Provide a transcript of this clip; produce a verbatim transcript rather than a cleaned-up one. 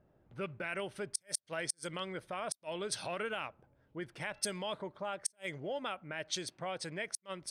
The battle for test places among the fast bowlers hotted up, with captain Michael Clarke saying warm-up matches prior to next month's